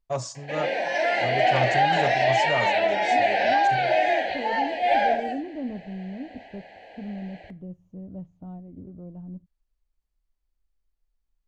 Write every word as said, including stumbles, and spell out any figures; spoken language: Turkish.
Aslında böyle tanıtımının yapılması lazım diye düşünüyorum. Senin Karadeniz pidelerini denedin mi? İşte sürmene pidesi vesaire gibi böyle hani